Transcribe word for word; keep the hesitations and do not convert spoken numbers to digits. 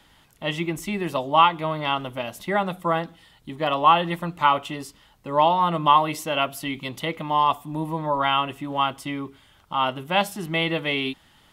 As you can see, there's a lot going on in the vest. Here on the front, you've got a lot of different pouches. They're all on a MOLLE setup, so you can take them off, move them around if you want to. Uh, the vest is made of a